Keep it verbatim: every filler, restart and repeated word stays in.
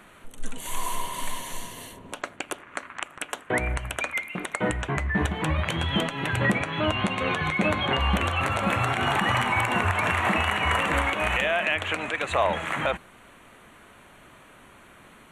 Air action big assault.